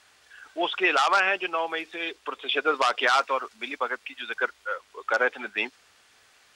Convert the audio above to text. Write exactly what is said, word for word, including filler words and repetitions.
वो उसके अलावा है जो नौ मई से पुरतशद्दुद वाक़यात और मिली भगत की जो जिक्र कर रहे थे नदीम,